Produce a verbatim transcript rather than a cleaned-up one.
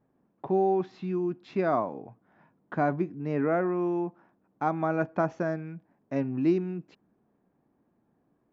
Khoo Swee Chiow, Kavignareru Amallathasan, and Lim